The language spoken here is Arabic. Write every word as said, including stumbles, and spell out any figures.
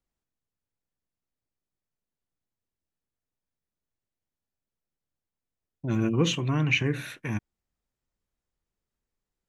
آه، بص والله أنا شايف